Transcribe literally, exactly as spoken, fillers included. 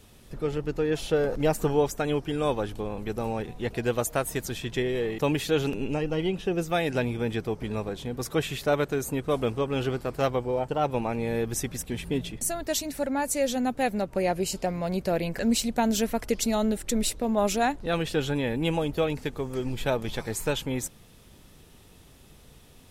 Tylko żeby to jeszcze miasto było w stanie upilnować, bo wiadomo, jakie dewastacje, co się dzieje. To myślę, że naj, największe wyzwanie dla nich będzie to upilnować, nie? Bo skosić trawę to jest nie problem. Problem, żeby ta trawa była trawą, a nie wysypiskiem śmieci. Są też informacje, że na pewno pojawi się tam monitoring. Myśli pan, że faktycznie on w czymś pomoże? Ja myślę, że nie. Nie monitoring, tylko musiała być jakaś straż miejska.